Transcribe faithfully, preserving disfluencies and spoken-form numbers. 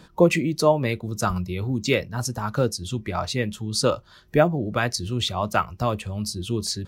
过去一周美股涨跌互见，纳斯达克指数表现出色，标普五百指数小涨，道琼指数持